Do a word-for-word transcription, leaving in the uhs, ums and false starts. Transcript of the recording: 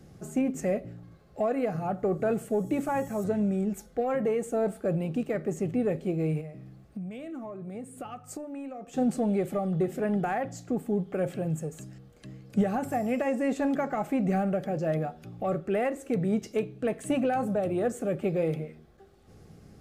Seats है और यहाँ टोटल पैंतालीस हज़ार मील्स पर डे सर्व करने की कैपेसिटी रखी गई है। मेन हॉल में सात सौ मील ऑप्शंस होंगे from different diets to food preferences. यहाँ सैनिटाइजेशन का काफ़ी ध्यान रखा जाएगा और प्लेयर्स के बीच एक प्लेक्सी ग्लास बैरियर्स रखे गए हैं।